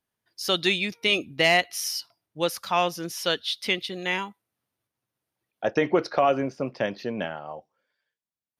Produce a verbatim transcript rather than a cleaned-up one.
So do you think that's what's causing such tension now? I think what's causing some tension now